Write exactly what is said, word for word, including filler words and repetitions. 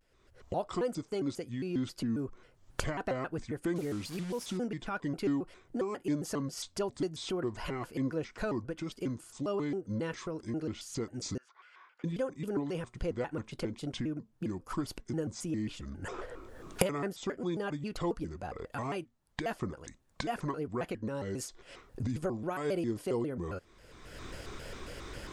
all kinds of things that you used to tap at with your fingers, you will soon be talking to, not in some stilted sort of half-English code, but just in flowing, natural English sentences. And you don't even really have to pay that much attention to, you know, crisp enunciation. And I'm certainly not a utopian about it. I definitely, definitely recognize the variety of failure modes.